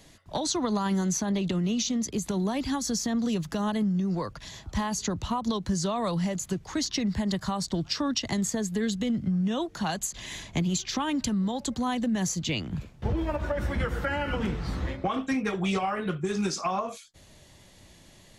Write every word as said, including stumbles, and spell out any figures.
Also relying on Sunday donations is the Lighthouse Assembly of God in Newark. Pastor Pablo Pizarro heads the Christian Pentecostal Church and says there's been no cuts, and he's trying to multiply the messaging. But we want to pray for your families. One thing that we are in the business of